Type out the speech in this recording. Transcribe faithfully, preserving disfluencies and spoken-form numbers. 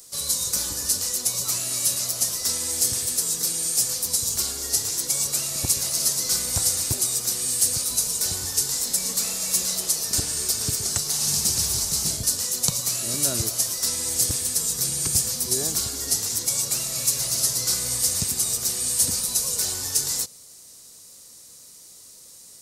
Bien.